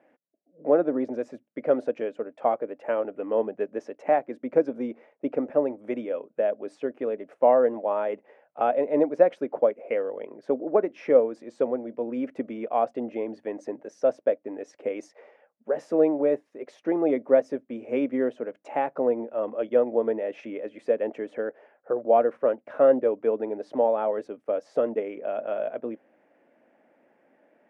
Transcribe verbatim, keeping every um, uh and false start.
one of the reasons this has become such a sort of talk of the town of the moment, that this attack, is because of the, the compelling video that was circulated far and wide, uh, and, and it was actually quite harrowing. So what it shows is someone we believe to be Austin James Vincent, the suspect in this case, wrestling with extremely aggressive behavior, sort of tackling um, a young woman as she, as you said, enters her, her waterfront condo building in the small hours of uh, Sunday, uh, uh, I believe,